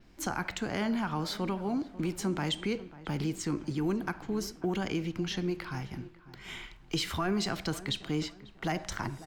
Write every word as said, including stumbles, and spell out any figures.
Zur aktuellen Herausforderung, wie zum Beispiel bei Lithium-Ionen-Akkus oder ewigen Chemikalien. Ich freue mich auf das Gespräch. Bleibt dran!